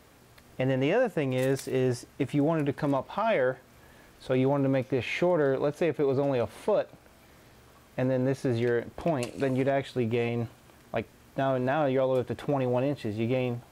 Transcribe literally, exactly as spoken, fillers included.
And then the other thing is, is if you wanted to come up higher, so you wanted to make this shorter, let's say if it was only a foot, and then this is your point, then you'd actually gain, like now, now you're all the way up to twenty-one inches. You gain